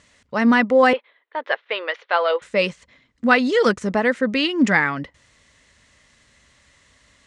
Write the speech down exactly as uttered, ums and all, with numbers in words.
Why, my boy, that's a famous fellow, Faith. Why, you look the better for being drowned.